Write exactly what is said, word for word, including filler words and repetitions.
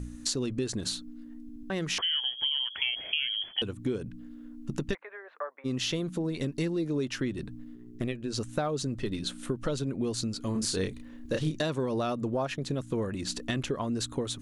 Silly business. I am sure of good, but the picketers are being shamefully and illegally treated, and it is a thousand pities for President Wilson's own sake that he ever allowed the Washington authorities to enter on this course of